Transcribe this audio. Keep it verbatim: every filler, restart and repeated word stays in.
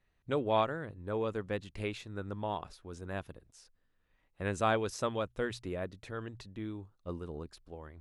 No water and no other vegetation than the moss was in evidence, and as I was somewhat thirsty, I determined to do a little exploring.